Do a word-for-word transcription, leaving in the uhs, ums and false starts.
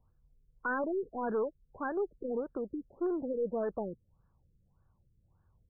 আরও আরও খানিক পরে টুটি খুন ধরে ভয় পায়।